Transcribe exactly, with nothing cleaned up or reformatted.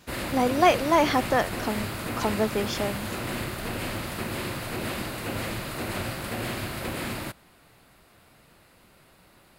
Like light light-hearted con conversation.